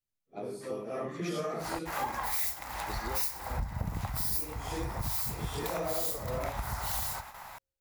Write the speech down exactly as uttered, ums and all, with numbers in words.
بس ما بالظبط، تعرفيش مفيش. بقى نفس الشتاء. بالظبط. الشتاء الشتاء بقى